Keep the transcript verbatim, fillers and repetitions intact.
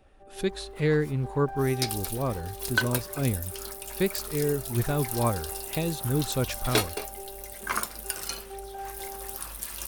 Fixed air incorporated with water dissolves iron. Fixed air without water has no such power.